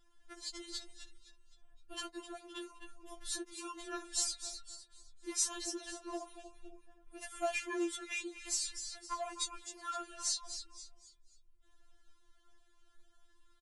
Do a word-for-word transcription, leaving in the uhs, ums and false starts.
With fresh